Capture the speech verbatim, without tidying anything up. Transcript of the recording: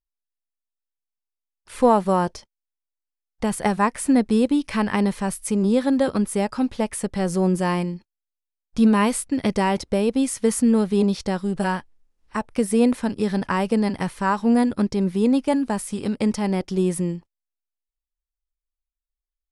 Vorwort. Das erwachsene Baby kann eine faszinierende und sehr komplexe Person sein. Die meisten Adult Babies wissen nur wenig darüber, abgesehen von ihren eigenen Erfahrungen und dem wenigen, was sie im Internet lesen.